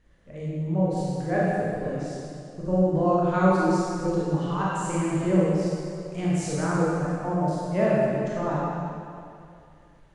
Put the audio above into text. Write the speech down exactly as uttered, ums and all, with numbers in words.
A most dreadful place, with old log houses built in the hot sand hills, and surrounded by almost every tribe.